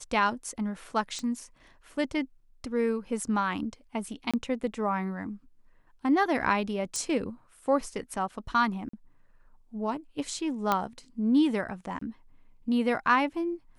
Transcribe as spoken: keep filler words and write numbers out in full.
doubts, and reflections flitted through his mind as he entered the drawing room. Another idea, too, forced itself upon him. What if she loved neither of them, neither Ivan